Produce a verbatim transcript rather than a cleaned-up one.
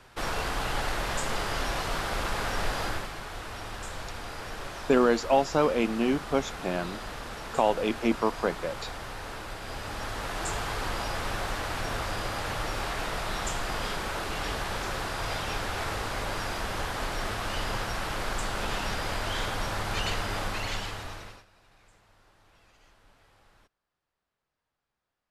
There is also a new pushpin called a Paper Cricket.